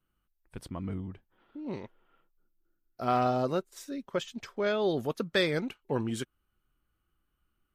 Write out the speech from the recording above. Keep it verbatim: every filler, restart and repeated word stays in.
Fits my mood. Hmm. Uh, let's see. Question twelve. What's a band or music